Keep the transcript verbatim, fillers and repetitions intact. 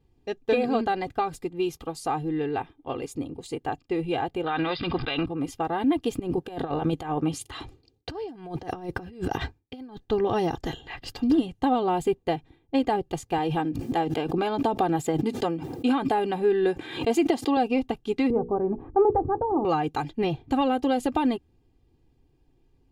Että... Kehotan, että kaksikymmentäviisi prosenttia hyllyllä olisi niinku sitä tyhjää tilaa. Ne olisi niinku penkomisvaraa. Näkisi niinku kerralla, mitä omistaa. Toi on muuten aika hyvä. En ole tullut ajatelleeksi. Tota. Niin, tavallaan sitten ei täyttäisikään ihan täyteen, kun meillä on tapana se, että nyt on ihan täynnä hylly. Ja sitten jos tuleekin yhtäkkiä tyhjä kori, niin no mitäs mä tohon laitan? Niin. Tavallaan tulee se paniikki.